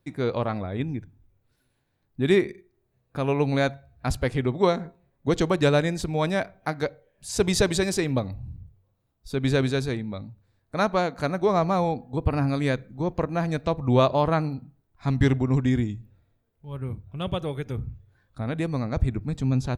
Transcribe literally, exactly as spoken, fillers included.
ke orang lain gitu. Jadi kalau lu ngeliat aspek hidup gue, gue coba jalanin semuanya agak sebisa-bisanya seimbang. Sebisa-bisa seimbang. Kenapa? Karena gue gak mau, gue pernah ngeliat, gue pernah nyetop dua orang hampir bunuh diri. Waduh, kenapa tuh waktu itu? Karena dia menganggap hidupnya cuma satu.